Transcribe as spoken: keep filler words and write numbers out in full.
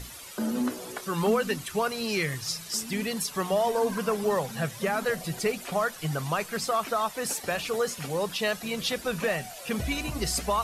For more than twenty years, students from all over the world have gathered to take part in the Microsoft Office Specialist World Championship event, competing to spot